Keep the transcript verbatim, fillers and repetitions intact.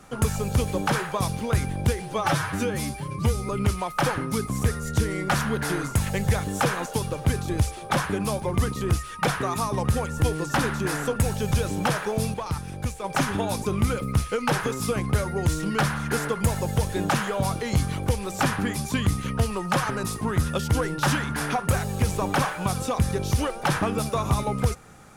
Listen to the play-by-play, day by day. Rolling in my phone with sixteen switches. And got sounds for the bitches, rocking all the riches. Got the hollow points for the snitches. So won't you just walk on by, cause I'm too hard to lift. And no, this ain't Aerosmith, it's the motherfucking D R E. From the C P T, on the rhyming spree, a straight G. How back as I pop my top, you trip, I left the hollow points